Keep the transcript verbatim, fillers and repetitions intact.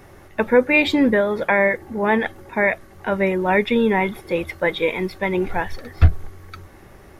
Appropriation bills are one part of a larger United States budget and spending process.